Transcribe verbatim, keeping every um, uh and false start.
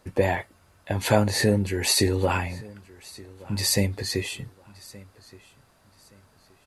went back and found the cylinder still lying in the same position.